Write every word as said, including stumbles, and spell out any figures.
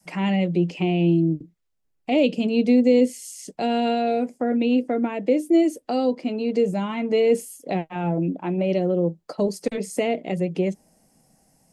kind of became, hey, can you do this uh, for me, for my business? Oh, can you design this? Um, I made a little coaster set as a gift